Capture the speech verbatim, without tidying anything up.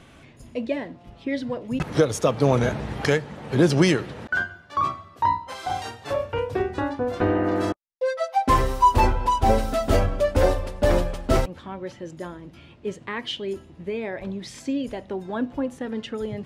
Again, here's what we... You gotta stop doing that, okay? It is weird. Congress has done is actually there, and you see that the one point seven trillion